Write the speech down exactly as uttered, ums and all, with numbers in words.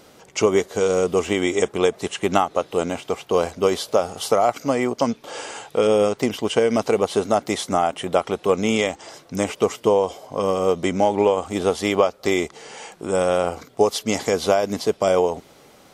čovjek doživi epileptički napad. To je nešto što je doista strašno i u tom, tim slučajevima treba se znati snaći. Dakle, to nije nešto što bi moglo izazivati podsmijehe zajednice, pa evo